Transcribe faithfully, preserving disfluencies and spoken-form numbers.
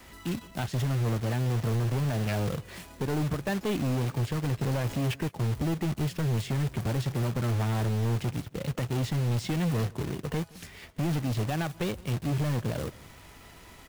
y así se nos bloquearán dentro de unos días navegadores. Pero lo importante y el consejo que les quiero dar aquí es que completen estas misiones que parece que no, pero nos van a dar mucho X P. Esta que dicen misiones de descubrir, ¿ok? Fíjense que dice gana P en Isla de Creador.